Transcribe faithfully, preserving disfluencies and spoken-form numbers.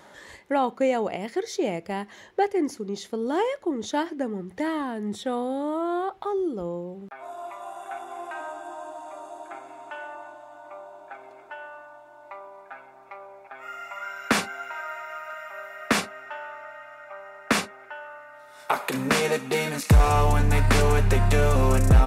راقية وآخر شياكة، ما تنسونيش في اللايك ومشاهدة ممتعة إن شاء الله. I can hear the demons call when they do what they do, and